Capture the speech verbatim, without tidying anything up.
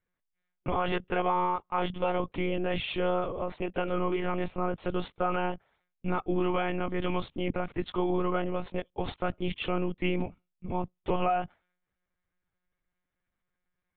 No a že trvá až dva roky, než vlastně ten nový zaměstnanec se dostane na úroveň, na vědomostní praktickou úroveň vlastně ostatních členů týmu. No tohle